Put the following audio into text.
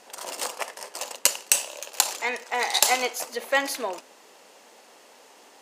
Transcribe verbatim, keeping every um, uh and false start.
And, and, and it's defense mode.